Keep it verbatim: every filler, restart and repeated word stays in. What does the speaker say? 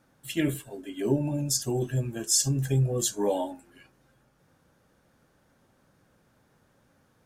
Fearful, the omens told him that something was wrong.